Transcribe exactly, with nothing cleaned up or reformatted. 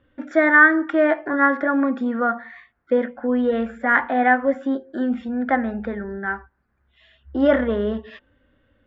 C'era anche un altro motivo per cui essa era così infinitamente lunga. Il re